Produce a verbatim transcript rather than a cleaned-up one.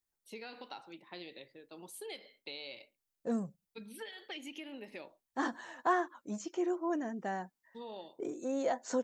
違うこと遊び始めたりすると、もうすねって、うん。ずーっといじけるんですよ。あ、あ、いじける方なんだ。そう。いいや、そ